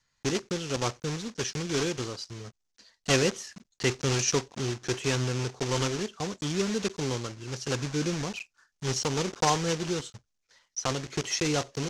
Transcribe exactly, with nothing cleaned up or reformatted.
Black Mirror'a baktığımızda da şunu görüyoruz aslında. Evet, teknoloji çok kötü yönlerini kullanabilir ama iyi yönde de kullanılabilir. Mesela bir bölüm var, insanları puanlayabiliyorsun. Sana bir kötü şey yaptığını